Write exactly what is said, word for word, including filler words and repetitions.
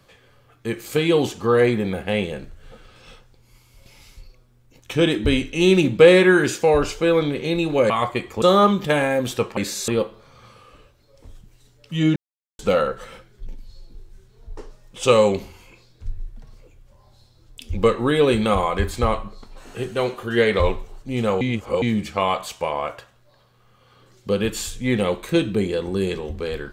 It feels great in the hand. Could it be any better as far as feeling in any way? Pocket clip. Sometimes the place slip you there. So, but really not. It's not. It don't create a you know huge hot spot. But it's you know could be a little better.